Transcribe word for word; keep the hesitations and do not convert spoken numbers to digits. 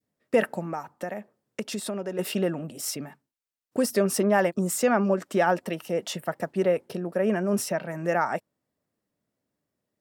per combattere e ci sono delle file lunghissime. Questo è un segnale, insieme a molti altri, che ci fa capire che l'Ucraina non si arrenderà.